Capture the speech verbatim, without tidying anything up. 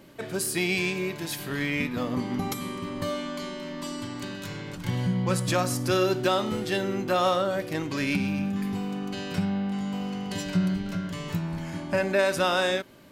Perceived as freedom was just a dungeon dark and bleak, and as I